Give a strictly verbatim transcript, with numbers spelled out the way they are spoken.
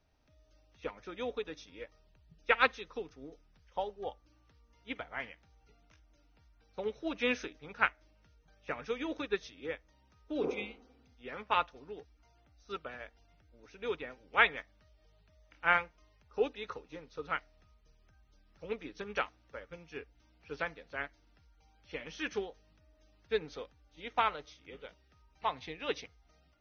享受优惠的企业，加计扣除超过一百万元。从户均水平看，享受优惠的企业户均研发投入四百五十六点五万元，按口比口径测算，同比增长百分之十三点三，显示出政策激发了企业的创新热情。